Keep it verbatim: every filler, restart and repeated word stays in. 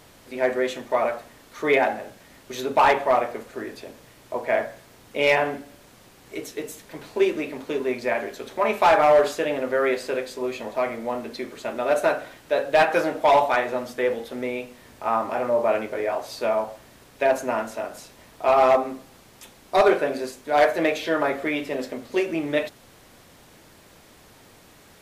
dehydration product, creatinine, which is a byproduct of creatine. Okay, and it's it's completely completely exaggerated. So twenty-five hours sitting in a very acidic solution, we're talking one to two percent. Now that's not that that doesn't qualify as unstable to me. Um, I don't know about anybody else, so that's nonsense. Um, other things is I have to make sure my creatine is completely mixed